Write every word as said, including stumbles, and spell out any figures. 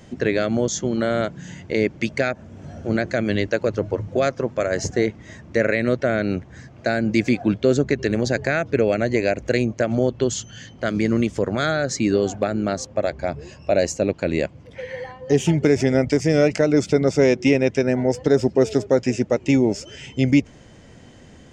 Entregamos una eh, pick-up, una camioneta cuatro por cuatro para este terreno tan, tan dificultoso que tenemos acá, pero van a llegar treinta motos también uniformadas y dos van más para acá, para esta localidad. Es impresionante, señor alcalde, usted no se detiene, tenemos presupuestos participativos. Invita